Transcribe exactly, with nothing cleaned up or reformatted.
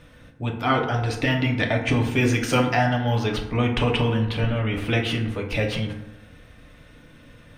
Without understanding the actual physics, some animals exploit total internal reflection for catching.